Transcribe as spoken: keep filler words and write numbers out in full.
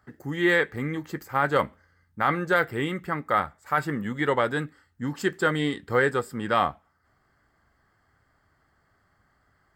구 위에 백육십사 점, 남자 개인평가 사십육 위로 받은 육십 점이 더해졌습니다.